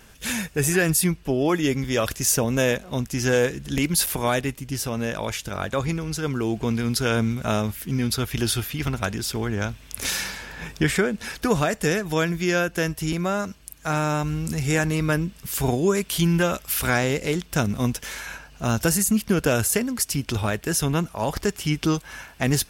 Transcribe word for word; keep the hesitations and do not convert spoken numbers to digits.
Das ist ein Symbol irgendwie, auch die Sonne und diese Lebensfreude, die die Sonne ausstrahlt, auch in unserem Logo und in, unserem, äh, in unserer Philosophie von Radio Soul, ja. Ja, schön. Du, heute wollen wir dein Thema ähm, hernehmen, frohe Kinder, freie Eltern. Und äh, das ist nicht nur der Sendungstitel heute, sondern auch der Titel eines